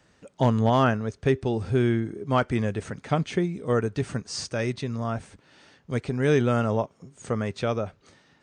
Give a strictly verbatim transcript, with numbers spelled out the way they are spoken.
online with people who might be in a different country or at a different stage in life. We can really learn a lot from each other.